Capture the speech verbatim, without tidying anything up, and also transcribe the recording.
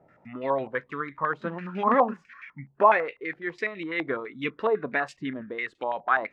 moral victory person in the world. But if you're San Diego, you play the best team in baseball by a